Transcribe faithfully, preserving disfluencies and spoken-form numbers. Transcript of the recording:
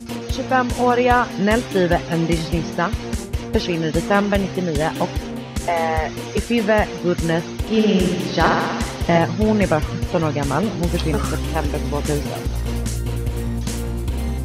tjugofemåriga Nell skriver en digitalista, försvinner i december nittionio och eh, Ifive Goodness Incha, eh, hon är bara sjutton år gammal, hon försvinner i september tvåtusen.